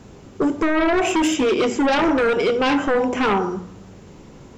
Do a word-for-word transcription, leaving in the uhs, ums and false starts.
Ootoro Sushi is well known in my hometown